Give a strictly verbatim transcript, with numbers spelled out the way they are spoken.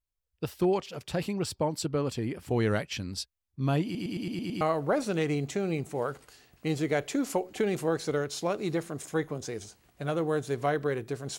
The thought of taking responsibility for your actions may... A resonating tuning fork means you've got two tuning forks that are at slightly different frequencies. In other words, they vibrate at different